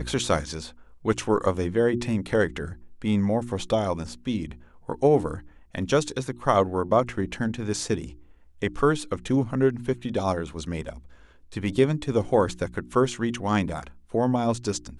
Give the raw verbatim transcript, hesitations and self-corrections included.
exercises, which were of a very tame character, being more for style than speed, were over, and just as the crowd were about to return to the city, a purse of two hundred fifty dollars was made up, to be given to the horse that could first reach Wyandotte, four miles distant.